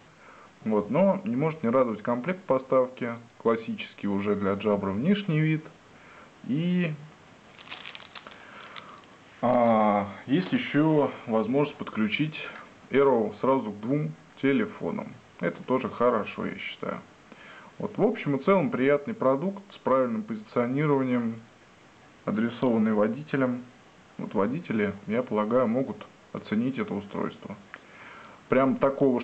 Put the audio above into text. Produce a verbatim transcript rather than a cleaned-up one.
Вот, но не может не радовать комплект поставки, классический уже для Jabra внешний вид. И а, есть еще возможность подключить Arrow сразу к двум телефонам. Это тоже хорошо, я считаю. Вот, в общем и целом приятный продукт с правильным позиционированием, адресованный водителям. Вот водители, я полагаю, могут оценить это устройство. Прям такого